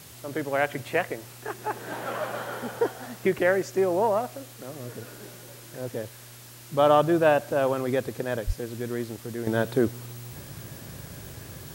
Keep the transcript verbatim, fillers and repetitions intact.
Some people are actually checking. You carry steel wool often? No? Okay. Okay. But I'll do that uh, when we get to kinetics. There's a good reason for doing that too.